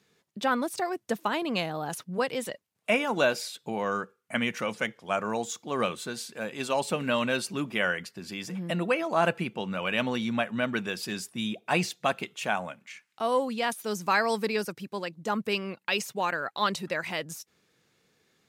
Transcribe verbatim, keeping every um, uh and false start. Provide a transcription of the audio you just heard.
John, let's start with defining A L S. What is it? A L S, or amyotrophic lateral sclerosis, uh, is also known as Lou Gehrig's disease. Mm-hmm. And the way a lot of people know it, Emily, you might remember this, is the Ice Bucket Challenge. Oh, yes, those viral videos of people like dumping ice water onto their heads.